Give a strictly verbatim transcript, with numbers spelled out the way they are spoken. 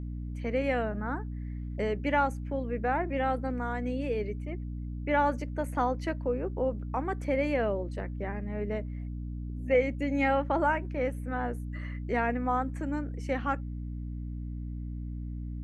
Tereyağına, eee, biraz pul biber, biraz da naneyi eritip, birazcık da salça koyup o ama tereyağı olacak yani öyle zeytinyağı falan kesmez. Yani mantının şey hak